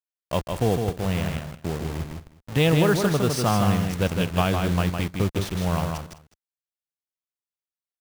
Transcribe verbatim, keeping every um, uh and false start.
a full plan for you. Dan, Dan what are some, some of the signs that an advisor might be focused more on?